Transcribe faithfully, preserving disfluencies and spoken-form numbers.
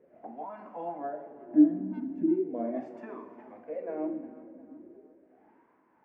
one over ten to the minus two. Okay, now